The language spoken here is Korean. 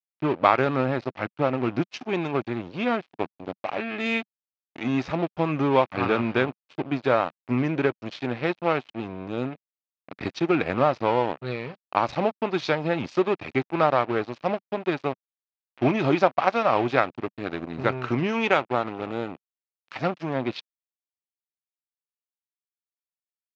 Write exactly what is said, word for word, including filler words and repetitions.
그 마련을 해서 발표하는 걸 늦추고 있는 걸 제가 이해할 수가 없습니다. 빨리 이 사모펀드와 관련된 아. 소비자, 국민들의 불신을 해소할 수 있는 대책을 내놔서 네. '아 사모펀드 시장이 그냥 있어도 되겠구나.'라고 해서 사모펀드에서 돈이 더 이상 빠져나오지 않도록 해야 되거든요. 그러니까 음. 금융이라고 하는 거는 가장 중요한 게